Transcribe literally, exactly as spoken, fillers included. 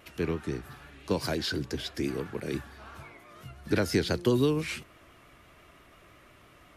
Espero que cojáis el testigo por ahí. Gracias a todos.